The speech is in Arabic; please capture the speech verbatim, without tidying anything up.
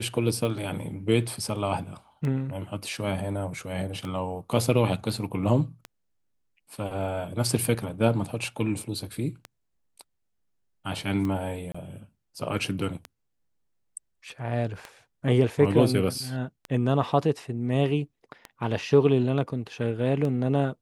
مش كل سلة يعني البيت في سلة واحدة. امم. يعني نحط شوية هنا وشوية هنا عشان لو كسروا هيتكسروا كلهم. فنفس الفكرة ده ما تحطش كل فلوسك فيه عشان ما يسقطش الدنيا. مش عارف، هي هو الفكرة جزء ان بس. انا ان انا حاطط في دماغي على الشغل اللي انا كنت شغاله ان انا